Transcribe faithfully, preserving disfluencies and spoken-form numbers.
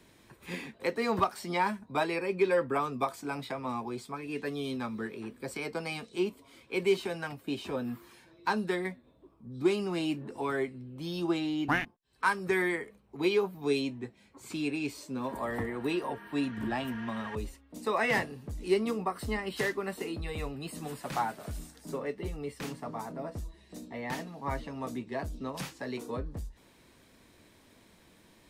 Ito yung box niya. Bali, regular brown box lang siya mga kuys. Makikita nyo yung number eight. Kasi ito na yung eighth edition ng Fusion under Dwayne Wade or D-Wade. Under Way of Wade series, no? Or Way of Wade line mga kuys. So, ayan. Yan yung box niya. I-share ko na sa inyo yung mismong sapatos. So, ito yung mismong sapatos. Ayan. Mukha siyang mabigat, no? Sa likod.